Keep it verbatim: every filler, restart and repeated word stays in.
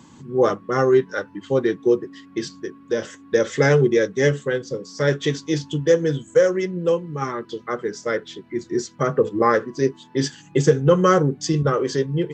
who are married, and before they go, it's, they're, they're flying with their girlfriends and side chicks. It's, to them, it's very normal to have a side chick. It's, it's part of life. It's a, it's, it's a normal routine now. It's a new